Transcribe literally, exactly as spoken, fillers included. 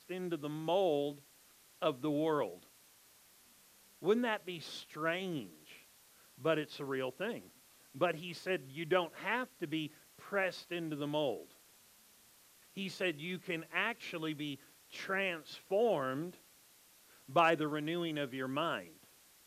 into the mold of the world. Wouldn't that be strange? But it's a real thing. But he said you don't have to be pressed into the mold. He said you can actually be transformed by the renewing of your mind.